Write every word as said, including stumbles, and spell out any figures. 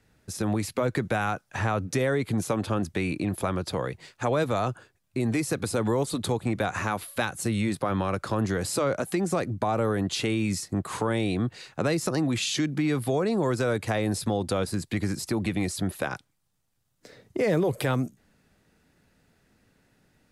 And we spoke about how dairy can sometimes be inflammatory. However, in this episode, we're also talking about how fats are used by mitochondria. So are things like butter and cheese and cream, are they something we should be avoiding, or is that okay in small doses because it's still giving us some fat? Yeah, look, um,